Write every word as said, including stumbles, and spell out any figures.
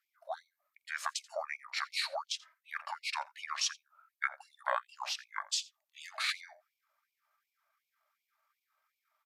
Defensive coordinator Jim Schwartz, head coach Doug Peterson, and quarterback Carson Wentz. The U S U